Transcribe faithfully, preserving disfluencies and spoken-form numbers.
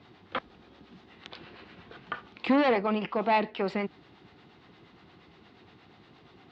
Chiudere con il coperchio senza